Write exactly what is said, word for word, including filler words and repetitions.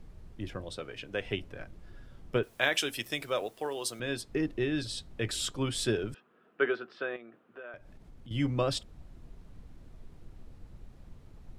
eternal salvation. They hate that. But actually, if you think about what pluralism is, it is exclusive because it's saying that you must